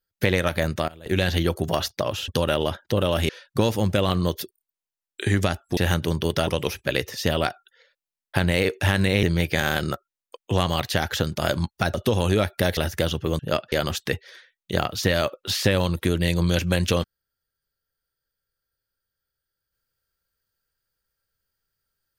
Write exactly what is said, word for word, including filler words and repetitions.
pelirakentajalle yleensä joku vastaus todella, todella hieno. Goff on pelannut hyvät, sehän tuntuu täällä odotuspelit. Siellä hän ei, hän ei mikään Lamar Jackson tai tuohon hyökkääksi lähtikään sopivan ja hienosti. Ja se, se on kyllä niin kuin myös Ben Johnson.